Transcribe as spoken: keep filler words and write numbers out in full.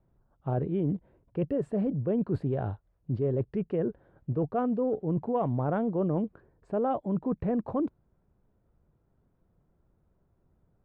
ᱟᱨ ᱤᱧ ᱠᱮᱴᱮᱡ ᱥᱟᱹᱦᱤᱡ ᱵᱟᱹᱧ ᱠᱩᱥᱤᱭᱟᱜᱼᱟ ᱡᱮ ᱤᱞᱮᱠᱴᱨᱤᱠᱮᱞ ᱫᱳᱠᱟᱱ ᱫᱚ ᱩᱱᱠᱩᱣᱟᱜ ᱢᱟᱨᱟᱝ ᱜᱚᱱᱚᱝ ᱥᱟᱞᱟᱜ ᱩᱱᱠᱩ ᱴᱷᱮᱱ ᱠᱷᱚᱱ